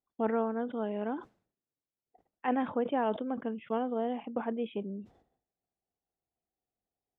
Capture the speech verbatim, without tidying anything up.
مرة وانا صغيرة، انا اخواتي على طول ما كانش وانا صغيرة يحبوا حد يشيلني.